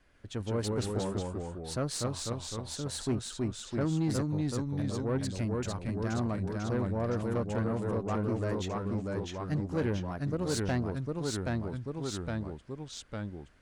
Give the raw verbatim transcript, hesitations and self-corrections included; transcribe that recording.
But your voice was so so so so so sweet, sweet, so musical, musical, and the words came dropping down like clear water filtering over a rocky ledge, and glittering like little spangles, little spangles, little spangles, little spangles.